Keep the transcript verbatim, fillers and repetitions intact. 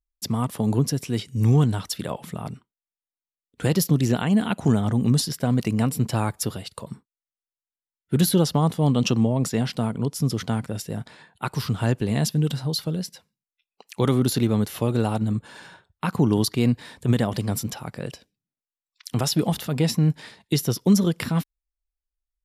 Smartphone grundsätzlich nur nachts wieder aufladen. Du hättest nur diese eine Akkuladung und müsstest damit den ganzen Tag zurechtkommen. Würdest du das Smartphone dann schon morgens sehr stark nutzen, so stark, dass der Akku schon halb leer ist, wenn du das Haus verlässt? Oder würdest du lieber mit vollgeladenem Akku losgehen, damit er auch den ganzen Tag hält? Und was wir oft vergessen, ist, dass unsere Kraft